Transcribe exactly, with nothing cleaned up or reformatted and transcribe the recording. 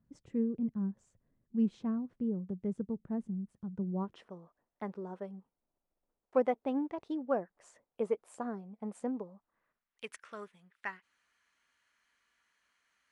is true in us, we shall feel the visible presence of the watchful and loving. For the thing that he works is its sign and symbol, its clothing fact.